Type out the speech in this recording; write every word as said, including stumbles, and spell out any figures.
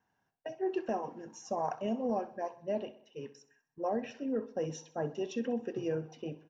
Later developments saw analog magnetic tapes largely replaced by digital video tape